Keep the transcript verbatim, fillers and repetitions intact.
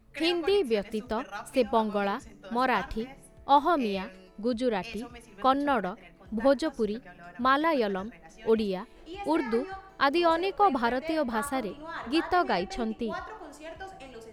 ହିନ୍ଦୀ ବ୍ୟତୀତ ସେ ବଙ୍ଗଳା, ମରାଠୀ, ଅହମିୟା, ଗୁଜୁରାଟୀ, କନ୍ନଡ଼, ଭୋଜପୁରୀ, ମାଲାୟଲମ, ଓଡ଼ିଆ, ଉର୍ଦ୍ଦୁ ଆଦି ଅନେକ ଭାରତୀୟ ଭାଷାରେ ଗୀତ ଗାଇଛନ୍ତି।